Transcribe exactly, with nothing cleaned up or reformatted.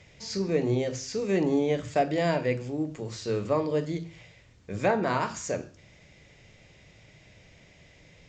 Souvenir, souvenir, Fabien avec vous pour ce vendredi vingt mars.